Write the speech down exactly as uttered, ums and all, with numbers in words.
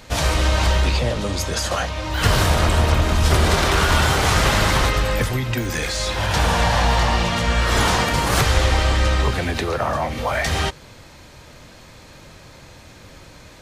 We can't lose this fight. If we do this, we're gonna do it our own way.